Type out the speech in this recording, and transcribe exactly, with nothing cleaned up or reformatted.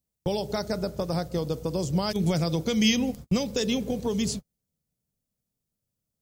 colocar que a deputada Raquel, o deputado Osmar e o governador Camilo não teriam compromisso